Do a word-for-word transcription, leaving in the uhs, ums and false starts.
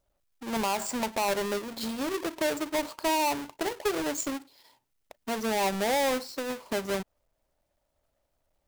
No máximo para o meio-dia e depois eu vou ficar tranquila, assim. Fazer um almoço, fazer